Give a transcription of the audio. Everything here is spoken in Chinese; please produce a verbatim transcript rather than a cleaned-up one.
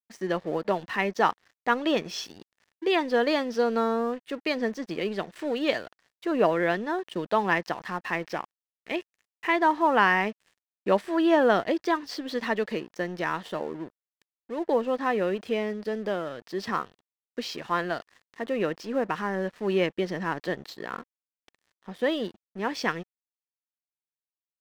司的活动拍照当练习，练着练着呢，就变成自己的一种副业了。就有人呢主动来找他拍照，诶，拍到后来有副业了，诶，这样是不是他就可以增加收入？如果说他有一天真的职场不喜欢了，他就有机会把他的副业变成他的正职啊。好，所以你要想